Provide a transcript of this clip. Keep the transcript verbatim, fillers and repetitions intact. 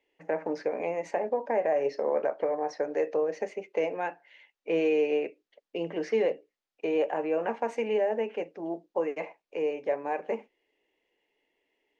Nuestra función en esa época era eso, la programación de todo ese sistema, eh, inclusive, eh, había una facilidad de que tú podías, eh, llamar